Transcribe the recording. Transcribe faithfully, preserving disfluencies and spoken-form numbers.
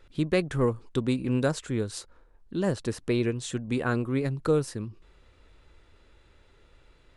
He begged her to be industrious, lest his parents should be angry and curse him.